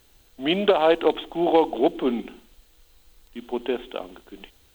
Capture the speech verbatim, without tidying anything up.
Minderheit obskurer Gruppen die Proteste angekündigt.